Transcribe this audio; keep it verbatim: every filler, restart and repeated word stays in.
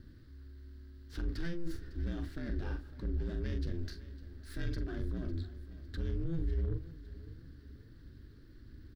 Sometimes they offender could be an agent sent by God to remove you